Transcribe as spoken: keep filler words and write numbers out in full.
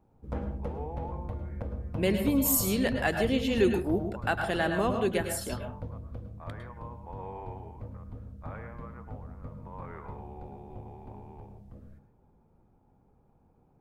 Melvin Seal a dirigé le groupe après la mort de Garcia.